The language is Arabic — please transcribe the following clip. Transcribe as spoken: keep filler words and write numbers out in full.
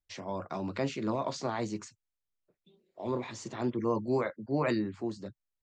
شعار، او ما كانش اللي هو اصلا عايز يكسب. عمره ما حسيت عنده اللي هو جوع جوع الفوز ده.